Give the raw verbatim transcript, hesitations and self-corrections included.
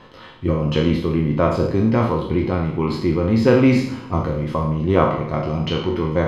Violoncelistul invitat să cânte a fost britanicul Steven Isserlis, a cărui familie a plecat la începutul veacului